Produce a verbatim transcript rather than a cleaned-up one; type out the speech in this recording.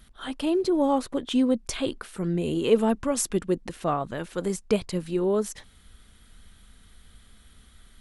I came to ask what you would take from me if I prospered with the Father for this debt of yours.